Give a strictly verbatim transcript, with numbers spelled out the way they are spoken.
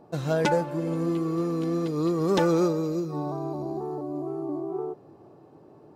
ಹಡಗು